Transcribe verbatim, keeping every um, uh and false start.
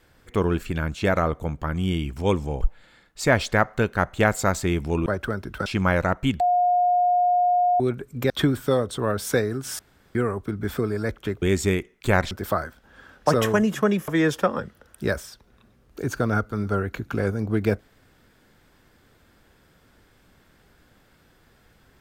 Sectorul financiar al companiei Volvo se așteaptă ca piața să evolueze și mai rapid. Would get two-thirds of our sales. Europe will be fully electric. Chiar twenty-five. By twenty twenty-five years time. Yes, it's going to happen very quickly. I think we get